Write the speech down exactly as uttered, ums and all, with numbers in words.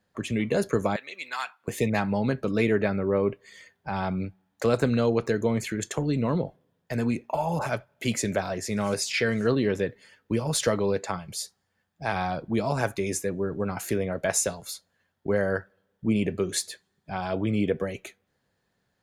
opportunity does provide, maybe not within that moment, but later down the road, um, to let them know what they're going through is totally normal. And that we all have peaks and valleys. You know, I was sharing earlier that we all struggle at times. Uh, we all have days that we're we're not feeling our best selves, where we need a boost. Uh, we need a break.